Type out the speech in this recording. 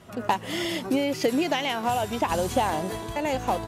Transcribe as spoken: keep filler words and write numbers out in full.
你审批咱俩好了，比啥都强。咱那个好。